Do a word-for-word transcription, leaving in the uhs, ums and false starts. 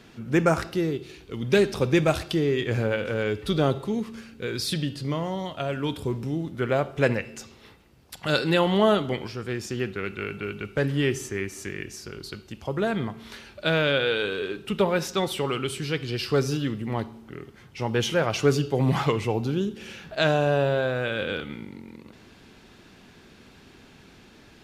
débarquer ou d'être débarqué euh, euh, tout d'un coup, euh, subitement, à l'autre bout de la planète. Euh, néanmoins, bon, je vais essayer de, de, de, de pallier ces, ces, ce, ce petit problème, euh, tout en restant sur le, le sujet que j'ai choisi, ou du moins que Jean Bechler a choisi pour moi aujourd'hui. Euh,